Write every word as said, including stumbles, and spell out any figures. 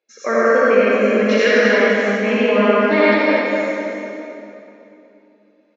or clippings of mature plants, many more plant clips.